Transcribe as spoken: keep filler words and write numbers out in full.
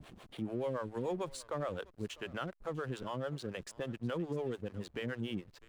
He wore a robe of scarlet which did not cover his arms and extended no lower than his bare knees.